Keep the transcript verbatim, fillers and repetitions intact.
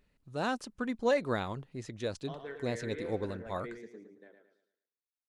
That's a pretty playground, he suggested, glancing at the Oberlin Park.